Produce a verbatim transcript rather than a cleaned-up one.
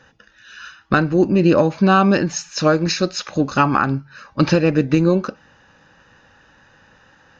Man bot mir die Aufnahme ins Zeugenschutzprogramm an, unter der Bedingung